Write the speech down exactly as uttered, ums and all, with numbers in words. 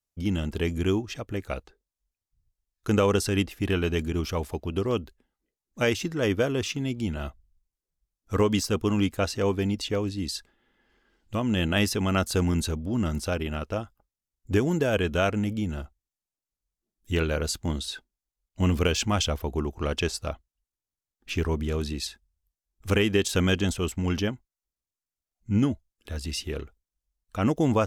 ghină între grâu și a plecat. Când au răsărit firele de grâu și au făcut rod, a ieșit la iveală și neghina. Robii stăpânului casei au venit și au zis: Doamne, n-ai semănat sămânță bună în țarina ta? De unde are dar neghină? El le-a răspuns: Un vrășmaș a făcut lucrul acesta. Și robii au zis: Vrei deci să mergem să o smulgem? Nu, le-a zis el, ca nu cumva